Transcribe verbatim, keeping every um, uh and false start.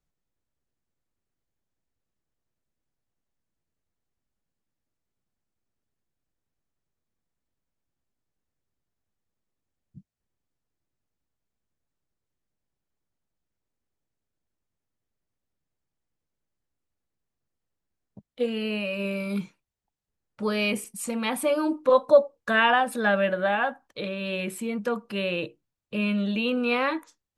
Eh, pues se me hacen un poco caras, la verdad. Eh, siento que en línea